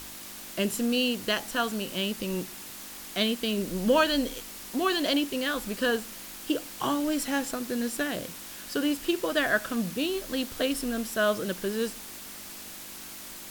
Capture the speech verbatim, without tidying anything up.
And to me, that tells me anything, anything more than, more than anything else, because he always has something to say. So these people that are conveniently placing themselves in a position,